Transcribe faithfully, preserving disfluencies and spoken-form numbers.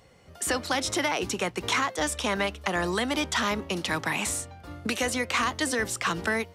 So pledge today to get the Cat Does Kamek at our limited time intro price. Because your cat deserves comfort,